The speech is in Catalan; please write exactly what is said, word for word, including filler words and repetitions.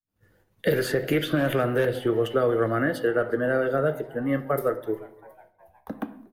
Els equips neerlandès, iugoslau i romanès era la primera vegada que prenien part al Tour.